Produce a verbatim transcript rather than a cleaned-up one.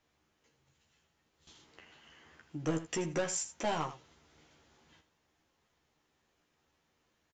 да ты достал